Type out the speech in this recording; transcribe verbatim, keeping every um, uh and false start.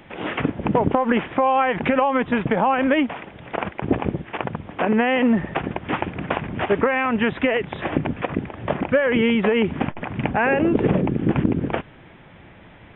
well, probably five kilometres behind me, and then the ground just gets very easy and